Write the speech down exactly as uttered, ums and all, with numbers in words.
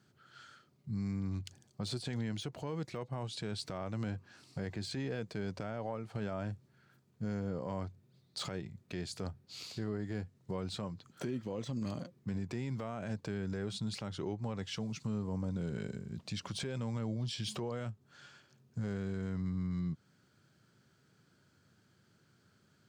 Mm, og så tænkte vi, jamen, så prøver vi Clubhouse til at starte med, og jeg kan se, at øh, der er Rolf og jeg, øh, og tre gæster. Det er jo ikke voldsomt. Det er ikke voldsomt, nej. Men ideen var at øh, lave sådan en slags åben redaktionsmøde, hvor man øh, diskuterer nogle af ugens historier. Øh,